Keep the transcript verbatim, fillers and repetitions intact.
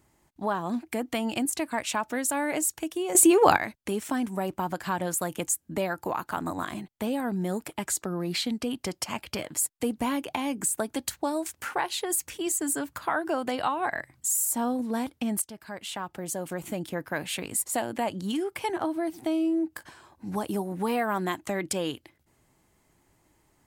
Well, good thing Instacart shoppers are as picky as you are. They find ripe avocados like it's their guac on the line. They are milk expiration date detectives. They bag eggs like the twelve precious pieces of cargo they are. So let Instacart shoppers overthink your groceries so that you can overthink what you'll wear on that third date.